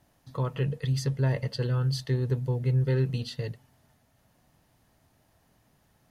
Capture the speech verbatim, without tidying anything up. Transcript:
Escorted resupply echelons to the Bougainville beachhead.